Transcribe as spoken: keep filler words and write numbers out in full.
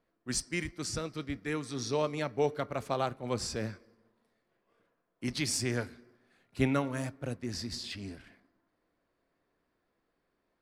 O Espírito Santo de Deus usou a minha boca para falar com você e dizer que não é para desistir.